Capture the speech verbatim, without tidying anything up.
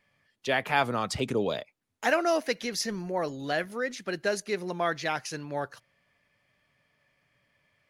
Jack Kavanaugh, take it away. I don't know if it gives him more leverage, but it does give Lamar Jackson more.